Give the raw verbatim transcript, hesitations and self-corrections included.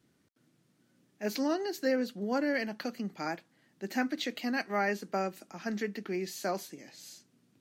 As long as there is water in a cooking pot, the temperature cannot rise above one hundred degrees Celsius.